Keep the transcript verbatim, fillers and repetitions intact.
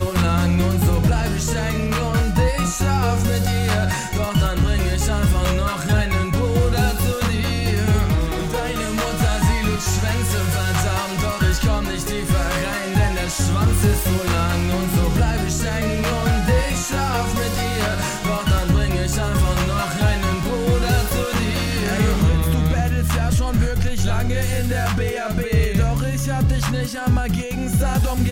so lang und so bleib ich hängen und ich schlaf mit dir. Doch dann bring ich einfach noch einen Bruder zu dir. Deine Mutter, sie lutscht Schwänze, verdammt, doch ich komm nicht tiefer rein, denn der Schwanz ist so lang und so bleib ich hängen und ich schlaf mit dir. Doch dann bring ich einfach noch einen Bruder zu dir. Hey Fritz, du battlest ja schon wirklich lange in der B A B, doch ich hab dich nicht einmal gegen Saddam